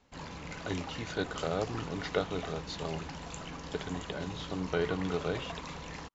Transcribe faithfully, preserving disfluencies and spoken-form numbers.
Ein tiefer Graben und Stacheldrahtzaun. Hätte nicht eines von beidem gereicht?